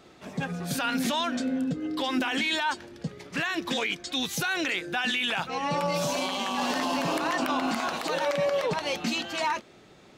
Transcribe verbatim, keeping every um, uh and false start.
Sansón con Dalila, blanco y tu sangre, Dalila.